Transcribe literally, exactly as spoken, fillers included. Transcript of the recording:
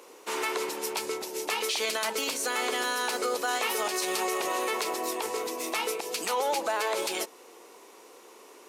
She not designer, go buy for two. Nobody.